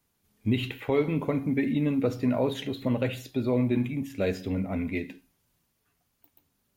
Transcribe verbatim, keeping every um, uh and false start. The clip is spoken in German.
Nicht folgen konnten wir Ihnen, was den Ausschluss von rechtsbesorgenden Dienstleistungen angeht.